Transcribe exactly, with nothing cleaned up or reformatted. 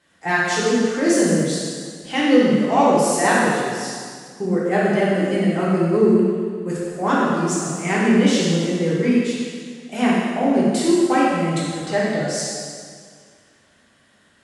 Actually, prisoners, handled with all the savages, who were evidently in an ugly mood, with quantities of ammunition within their reach, and only two white men to protect us.